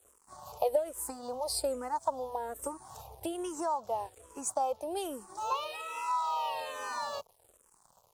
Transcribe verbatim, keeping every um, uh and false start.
Εδώ οι φίλοι μου σήμερα θα μου μάθουν τι είναι η γιόγκα. Είστε έτοιμοι? Ναι!